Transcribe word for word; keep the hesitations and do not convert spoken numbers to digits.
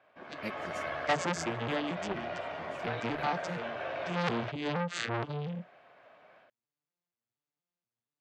exercise. Das ist Realität. Für die Art, die wir hier fühlen.